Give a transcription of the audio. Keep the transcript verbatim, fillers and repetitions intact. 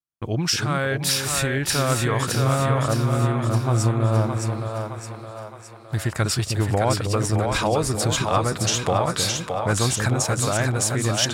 Umschalt, Filter, wie auch immer, an so eine, mir fehlt gerade das richtige Wort, aber so eine Pause zwischen Arbeit und Sport, weil sonst kann es halt sein, dass wir den